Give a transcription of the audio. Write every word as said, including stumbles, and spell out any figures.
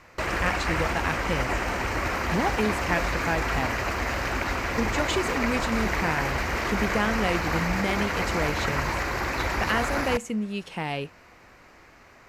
actually what the app is. What is Couchify Pay? Well, Josh's original plan can be downloaded in many iterations, but as I'm based in the U K,